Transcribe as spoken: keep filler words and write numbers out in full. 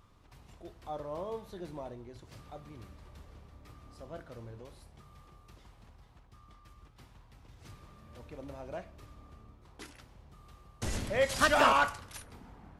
को आराम से गज मारेंगे। सो अभी नहीं, सबर करो मेरे दोस्त। ओके, बंदा भाग रहा है। एक शॉट